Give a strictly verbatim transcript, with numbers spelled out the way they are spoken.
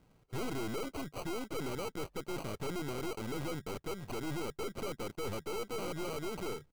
હું રોમેન્ટિક છું કે નવા પુસ્તકો સાથેની મારી એમેઝોન પરચેઝ જેની હું અપેક્ષા કરતો હતો તે આજે આવ્યું છે.